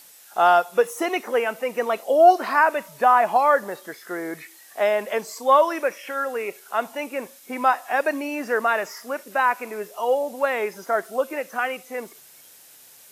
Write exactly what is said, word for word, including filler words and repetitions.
Uh, but cynically, I'm thinking like old habits die hard, Mister Scrooge. And and slowly but surely, I'm thinking he might Ebenezer might have slipped back into his old ways and starts looking at Tiny Tim's